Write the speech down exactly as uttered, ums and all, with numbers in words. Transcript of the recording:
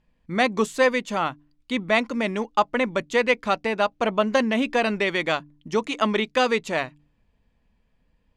ਮੈਂ ਗੁੱਸੇ ਵਿੱਚ ਹਾਂ ਕਿ ਬੈਂਕ ਮੈਨੂੰ ਆਪਣੇ ਬੱਚੇ ਦੇ ਖਾਤੇ ਦਾ ਪ੍ਰਬੰਧਨ ਨਹੀਂ ਕਰਨ ਦੇਵੇਗਾ ਜੋ ਕਿ ਅਮਰੀਕਾ ਵਿੱਚ ਹੈ।